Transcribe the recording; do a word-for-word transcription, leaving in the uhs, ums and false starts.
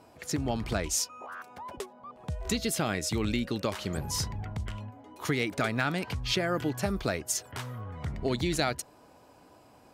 It's in one place. Digitize your legal documents. Create dynamic, shareable templates, or use our